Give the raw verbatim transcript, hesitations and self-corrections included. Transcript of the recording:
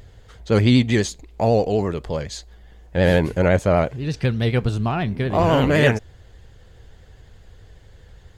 So he just all over the place. And and I thought... He just couldn't make up his mind, could he? Oh, man.